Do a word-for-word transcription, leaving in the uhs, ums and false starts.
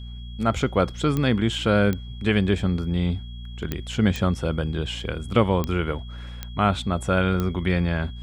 Na przykład przez najbliższe dziewięćdziesiąt dni, czyli trzy miesiące będziesz się zdrowo odżywiał. Masz na cel zgubienie